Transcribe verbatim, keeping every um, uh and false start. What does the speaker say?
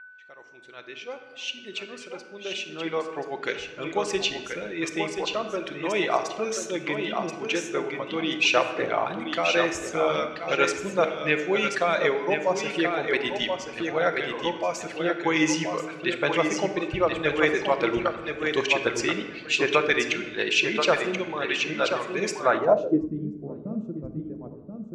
care au funcționat deja și de ce nu să răspundă și noilor provocări. În consecință, este important pentru noi astăzi să gândim un buget pe următorii șapte ani care să răspundă nevoii ca Europa să fie competitivă, nevoia ca Europa să fie coezivă. Deci pentru a fi competitivă avem nevoie de toată lumea, de toți cetățenii și de toate regiunile. Și aici, aflându-mă în regiunea de nord-est, la Iași, este important să